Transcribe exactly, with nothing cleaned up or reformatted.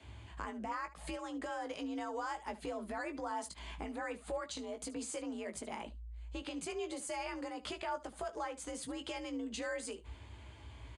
I'm back feeling good, and you know what? I feel very blessed and very fortunate to be sitting here today. He continued to say, I'm going to kick out the footlights this weekend in New Jersey.